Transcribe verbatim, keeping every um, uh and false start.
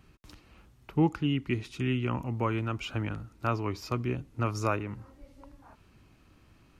Tłukli i pieścili ją oboje naprzemian, na złość sobie nawzajem.